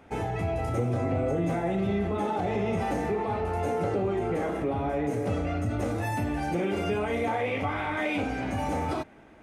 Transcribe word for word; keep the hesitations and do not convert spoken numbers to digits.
Đừng ngờ ngày mai đôi mắt tôi khép lại, đừng đợi ngày mai.